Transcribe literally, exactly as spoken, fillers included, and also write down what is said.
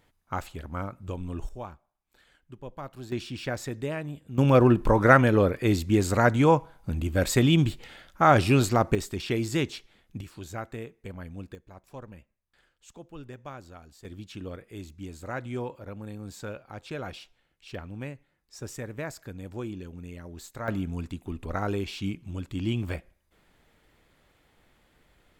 afirma domnul Hua. După patruzeci și șase de ani, numărul programelor S B S Radio, în diverse limbi, a ajuns la peste șaizeci, difuzate pe mai multe platforme. Scopul de bază al serviciilor S B S Radio rămâne însă același, și anume să servească nevoile unei Australii multiculturale și multilingve.